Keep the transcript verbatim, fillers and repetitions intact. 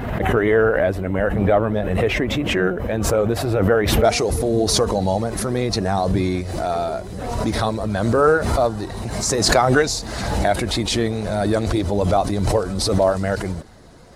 a career as an American government and history teacher, and so this is a very special full circle moment for me to now be uh, become a member of the States Congress after teaching uh, young people about the importance of our American